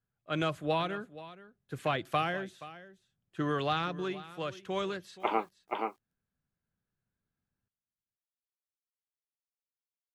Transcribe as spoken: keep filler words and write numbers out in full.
enough water, enough water to fight fires, to, fight fires, to reliably, to reliably flush toilets, uh-huh, uh-huh.